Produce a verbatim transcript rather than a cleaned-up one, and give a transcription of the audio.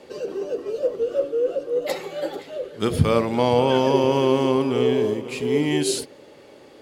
به فرمان کیست